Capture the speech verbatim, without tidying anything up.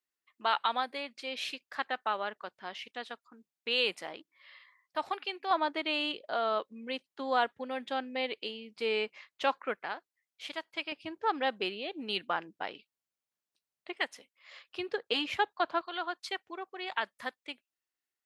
বা আমাদের যে শিক্ষাটা পাওয়ার কথা সেটা যখন পেয়ে যাই, তখন কিন্তু আমাদের এই আহ, মৃত্যু আর পুনর্জন্মের এই যে চক্রটা, সেটার থেকে কিন্তু আমরা বেরিয়ে নির্বাণ পাই। ঠিক আছে? কিন্তু এই সব কথাগুলো হচ্ছে পুরোপুরি আধ্যাত্মিক